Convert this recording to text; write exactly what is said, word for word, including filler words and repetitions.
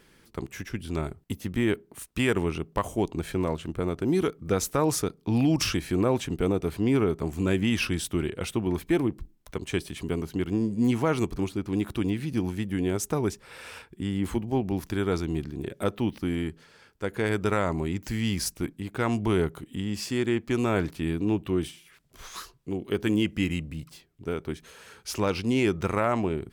там чуть-чуть знаю. И тебе в первый же поход на финал чемпионата мира достался лучший финал чемпионатов мира там, в новейшей истории. А что было в первой там, части чемпионата мира, неважно, потому что этого никто не видел, видео не осталось, и футбол был в три раза медленнее. А тут и такая драма, и твист, и камбэк, и серия пенальти. Ну, то есть, ну, это не перебить. Да? То есть сложнее драмы